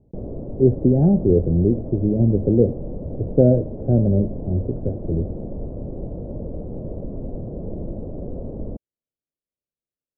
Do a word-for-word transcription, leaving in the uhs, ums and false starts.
If the algorithm reaches the end of the list, the search terminates unsuccessfully.